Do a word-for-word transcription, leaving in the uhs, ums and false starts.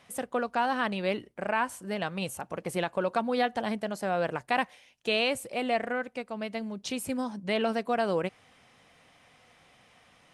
ser colocadas a nivel ras de la mesa, porque si las colocas muy alta la gente no se va a ver las caras, que es el error que cometen muchísimos de los decoradores.